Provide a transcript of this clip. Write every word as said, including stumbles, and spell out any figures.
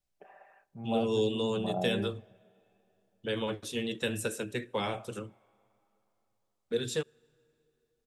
Massa no, no demais. Nintendo. Meu irmão tinha o Nintendo sessenta e quatro. Ele tinha.